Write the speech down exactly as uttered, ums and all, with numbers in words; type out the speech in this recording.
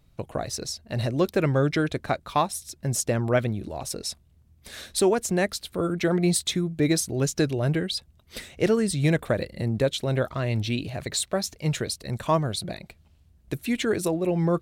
crisis and had looked at a merger to cut costs and stem revenue losses. So what's next for Germany's two biggest listed lenders? Italy's Unicredit and Dutch lender I N G have expressed interest in Commerzbank. The future is a little murky